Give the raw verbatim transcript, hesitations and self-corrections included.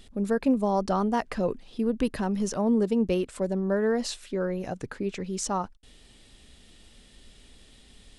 When Verkenval donned that coat, he would become his own living bait for the murderous fury of the creature he saw.